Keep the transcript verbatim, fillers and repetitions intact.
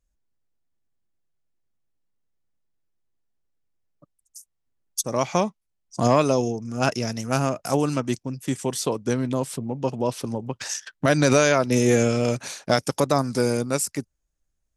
بصراحة اه لو ما يعني ما اول ما بيكون في فرصة قدامي ان اقف في المطبخ بقف في المطبخ. مع ان ده يعني آه، اعتقاد عند ناس